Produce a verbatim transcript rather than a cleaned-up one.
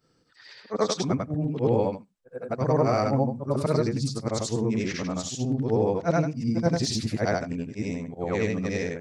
Appunto, la parola la frase di transformation assunto tanti significati nel tempo,